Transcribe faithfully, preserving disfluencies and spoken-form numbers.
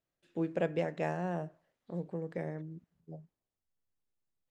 Tipo, ir pra B H, algum lugar.